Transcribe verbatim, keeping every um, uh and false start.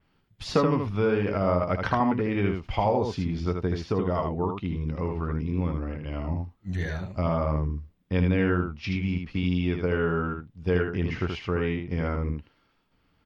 some of the uh, accommodative policies that they still got working over in England right now. Yeah. Um, and their G D P, their their interest rate, and